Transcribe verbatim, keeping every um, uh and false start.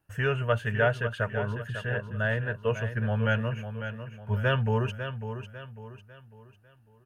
Ο θείος Βασιλιάς εξακολούθησε να είναι τόσο θυμωμένος που δεν μπορούσε